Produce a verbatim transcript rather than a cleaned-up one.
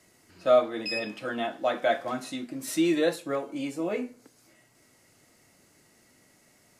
So we're going to go ahead and turn that light back on so you can see this real easily.